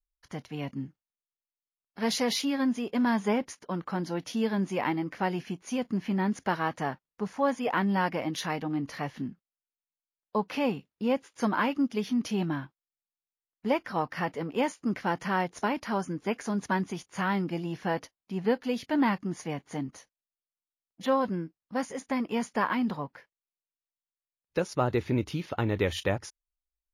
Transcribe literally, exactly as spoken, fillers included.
werden. Recherchieren Sie immer selbst und konsultieren Sie einen qualifizierten Finanzberater, bevor Sie Anlageentscheidungen treffen. Okay, jetzt zum eigentlichen Thema. BlackRock hat im ersten Quartal zweitausendsechsundzwanzig Zahlen geliefert, die wirklich bemerkenswert sind. Jordan, was ist dein erster Eindruck? Das war definitiv einer der stärksten